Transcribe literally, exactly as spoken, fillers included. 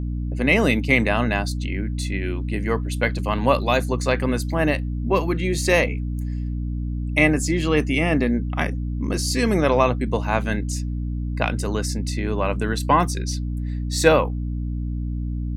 If an alien came down and asked you to give your perspective on what life looks like on this planet, what would you say? And it's usually at the end, and I'm assuming that a lot of people haven't gotten to listen to a lot of the responses. So,